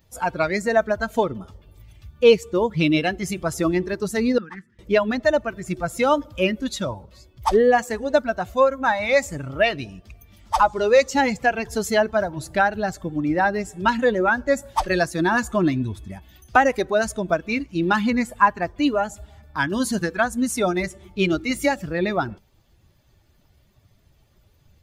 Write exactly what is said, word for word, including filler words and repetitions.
a través de la plataforma. Esto genera anticipación entre tus seguidores y aumenta la participación en tus shows. La segunda plataforma es Reddit. Aprovecha esta red social para buscar las comunidades más relevantes relacionadas con la industria, para que puedas compartir imágenes atractivas, anuncios de transmisiones y noticias relevantes.